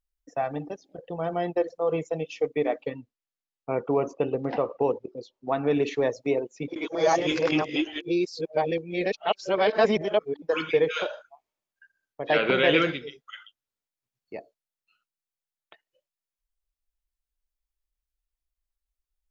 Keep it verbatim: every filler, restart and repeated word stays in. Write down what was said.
examine this, but to my mind, there is no reason it should be reckoned uh, towards the limit of both, because one will issue S B L C. But yeah, I the relevant is, yeah.